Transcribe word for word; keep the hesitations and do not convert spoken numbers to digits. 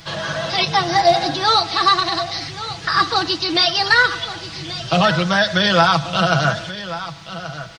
I thought it would make you laugh. I thought it would make me laugh.